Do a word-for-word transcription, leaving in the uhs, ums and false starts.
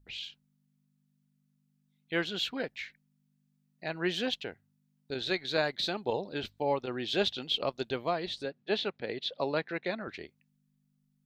Here's a switch and resistor. The zigzag symbol is for the resistance of the device that dissipates electric energy.